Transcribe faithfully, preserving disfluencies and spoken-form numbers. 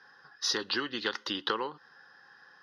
Si aggiudica il titolo